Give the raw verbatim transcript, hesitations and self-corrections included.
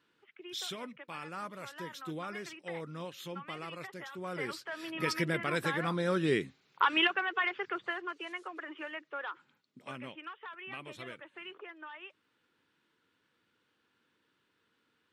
¿Son palabras textuales o no son palabras textuales? Que es que me parece que no me oye. A mí lo que me parece es que ustedes no tienen comprensión lectora. Ah, no. Si no sabrían que lo que estoy diciendo ahí